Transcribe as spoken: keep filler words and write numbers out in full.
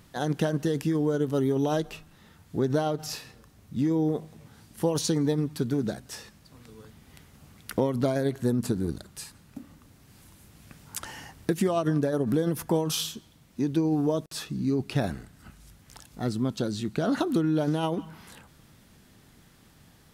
and can take you wherever you like without you forcing them to do that or direct them to do that. If you are in the aeroplane, of course, you do what you can, as much as you can. Alhamdulillah, now